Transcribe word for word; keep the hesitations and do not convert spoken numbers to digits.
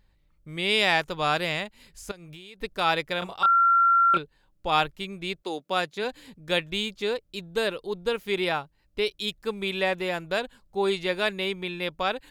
में ऐतबारें संगीत कार्यक्रम आह्‌ले पार्किंग दी तोपा च गड्डी च इद्धर-उद्धर फिरेआ ते इक मीलै दे अंदर कोई जगह नेईं मिलने पर